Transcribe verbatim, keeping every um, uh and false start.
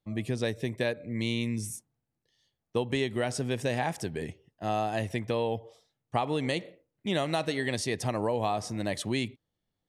because I think that means they'll be aggressive if they have to be. Uh, I think they'll probably make, you know, not that you're going to see a ton of Rojas in the next week,